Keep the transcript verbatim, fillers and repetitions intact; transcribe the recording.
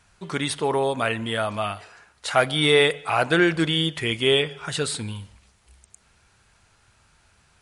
그리스도로 말미암아 자기의 아들들이 되게 하셨으니